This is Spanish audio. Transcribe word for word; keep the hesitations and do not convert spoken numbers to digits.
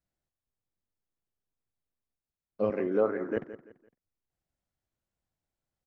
Horrible, horrible.